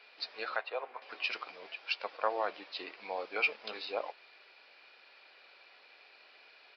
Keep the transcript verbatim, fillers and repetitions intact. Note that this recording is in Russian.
Я хотела бы подчеркнуть, что права детей и молодежи нельзя